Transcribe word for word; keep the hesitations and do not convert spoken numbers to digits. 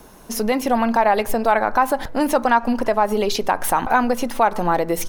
Studenții români care aleg să întoarcă acasă, însă până acum câteva zile și taxam. Am găsit foarte mare deschidere